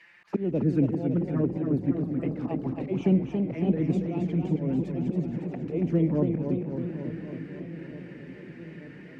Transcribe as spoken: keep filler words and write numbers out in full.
Clear that his involvement in our plan has become a complication and a distraction to our intentions, endangering our